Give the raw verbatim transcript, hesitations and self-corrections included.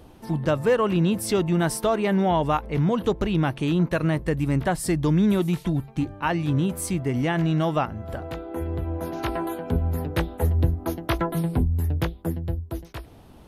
Fu davvero l'inizio di una storia nuova e molto prima che Internet diventasse dominio di tutti, agli inizi degli anni novanta.